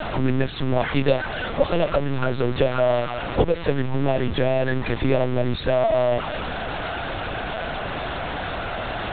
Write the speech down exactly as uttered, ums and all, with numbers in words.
من نفس واحدة وخلق منها زوجها وبث منهما رجالا كثيرا ونساء